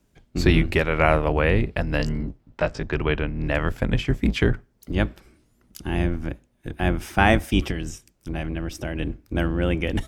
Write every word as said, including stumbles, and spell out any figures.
So mm-hmm. you get it out of the way, and then that's a good way to never finish your feature. Yep. I have I have five features that I've never started. They're really good.